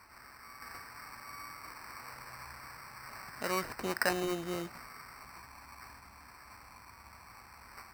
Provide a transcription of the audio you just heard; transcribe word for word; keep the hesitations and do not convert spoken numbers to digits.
русские комедии